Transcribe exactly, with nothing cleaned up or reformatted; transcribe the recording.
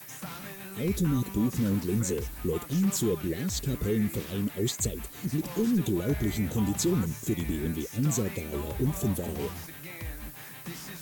Automarkt Buchner und Linse lädt ein zur Blaskapellenverein Auszeit mit unglaublichen Konditionen für die B M W einser Gala und fünfer Reihe.